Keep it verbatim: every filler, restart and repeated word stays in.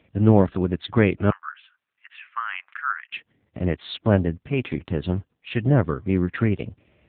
The North, with its great numbers, its fine courage, and its splendid patriotism, should never be retreating.